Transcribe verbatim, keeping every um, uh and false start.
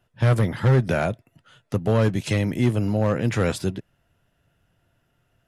Having heard that, the boy became even more interested